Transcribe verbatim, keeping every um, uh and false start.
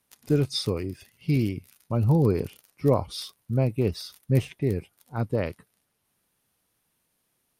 Dyletswydd hi mae'n hwyr, dros, megis, milltir, adeg.